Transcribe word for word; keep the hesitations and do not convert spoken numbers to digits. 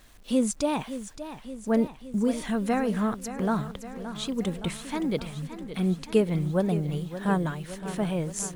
His death, his death when, with her very heart's blood, she would have defended him and given willingly her life for his.